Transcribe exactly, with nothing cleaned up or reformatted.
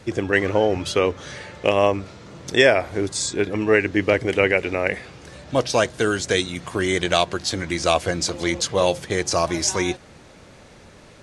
and bring it home. So, um, yeah, it's, it, I'm ready to be back in the dugout tonight. Much like Thursday, you created opportunities offensively, twelve hits, obviously.